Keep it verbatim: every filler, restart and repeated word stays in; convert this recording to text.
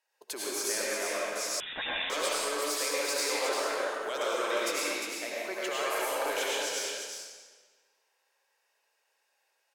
to withstand the elements. Rust-proof stainless steel leather, weather-ready tees, and quick-dry foam cushions.